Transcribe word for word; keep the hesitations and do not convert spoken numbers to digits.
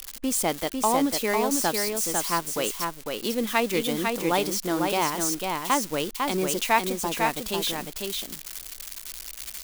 Be said that Be all said material that all substances, substances have weight. Have weight. Even hydrogen, Even hydrogen the lightest known, the lightest gas, known gas, has weight has and, weight is attracted, and is by, attracted gravitation. by gravitation.